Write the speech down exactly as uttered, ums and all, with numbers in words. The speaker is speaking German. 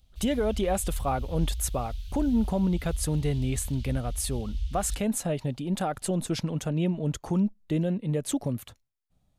Dir gehört die erste Frage, und zwar Kundenkommunikation der nächsten Generation. Was kennzeichnet die Interaktion zwischen Unternehmen und Kundinnen in der Zukunft?